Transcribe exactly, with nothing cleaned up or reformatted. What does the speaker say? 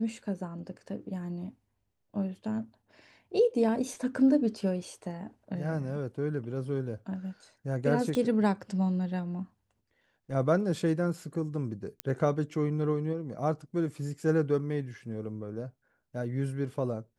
Gümüş kazandık tabii yani. O yüzden iyiydi ya. İş takımda bitiyor işte. Yani Ee, evet, öyle biraz öyle. evet. Ya Biraz gerçekten, geri bıraktım onları ama. ya ben de şeyden sıkıldım bir de. Rekabetçi oyunları oynuyorum ya. Artık böyle fiziksele dönmeyi düşünüyorum böyle. Ya yüz bir falan.